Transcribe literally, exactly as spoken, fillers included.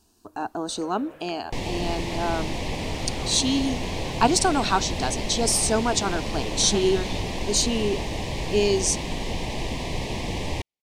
uh, L S U alum, and, and um, she, I just don't know how she does it. She has so much on her plate. She, she is